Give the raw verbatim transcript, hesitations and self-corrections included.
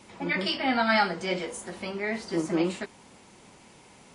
And you're keeping an eye on the digits, the fingers, just mm-hmm. to make sure.